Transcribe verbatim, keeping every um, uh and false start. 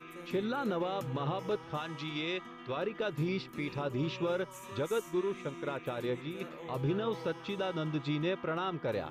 છેલ્લા નવાબ મહાબત ખાનજીએ દ્વારિકાધીશ પીઠાધીશ્વર જગતગુરુ શંકરાચાર્યજી અભિનવ સચ્ચિદાનંદજીને પ્રણામ કર્યા.